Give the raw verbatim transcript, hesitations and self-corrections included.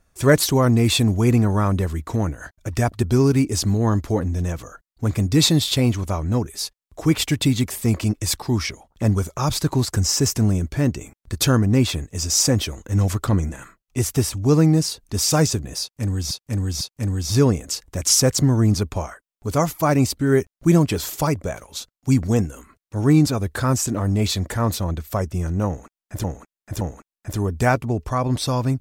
Threats to our nation waiting around every corner. Adaptability is more important than ever. When conditions change without notice, quick strategic thinking is crucial. And with obstacles consistently impending, determination is essential in overcoming them. It's this willingness, decisiveness, and res- and res- and resilience that sets Marines apart. With our fighting spirit, we don't just fight battles, we win them. Marines are the constant our nation counts on to fight the unknown. And through, and through, and through adaptable problem solving,